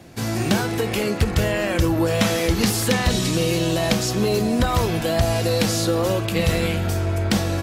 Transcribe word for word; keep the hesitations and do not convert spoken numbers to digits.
Nothing can compare to where you send me, lets me know that it's okay.